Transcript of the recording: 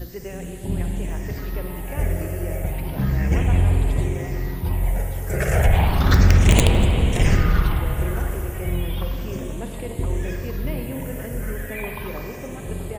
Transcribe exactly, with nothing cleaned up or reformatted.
زاد يقوم يعطيها سيرتيفيكا ميديكال اللي هي وضعها إذا كان توفير مسكن أو توفير ما يمكن أن يتوفر وصلنا